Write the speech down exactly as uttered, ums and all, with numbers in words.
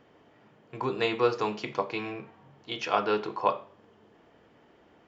good neighbours don't keep talking each other to court